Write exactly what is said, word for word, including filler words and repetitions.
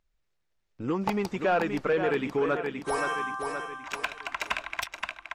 Non dimenticare di premere l'icona